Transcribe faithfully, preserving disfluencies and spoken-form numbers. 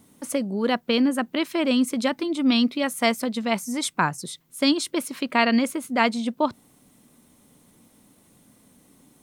assegura apenas a preferência de atendimento e acesso a diversos espaços, sem especificar a necessidade de portão.